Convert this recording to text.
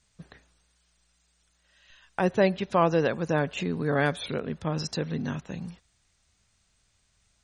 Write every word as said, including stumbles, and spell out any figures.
I thank you, Father, that without you we are absolutely, positively nothing.